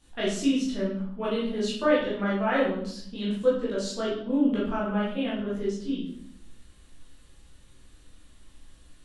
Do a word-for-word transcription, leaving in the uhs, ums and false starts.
I seized him, when in his fright at my violence he inflicted a slight wound upon my hand with his teeth.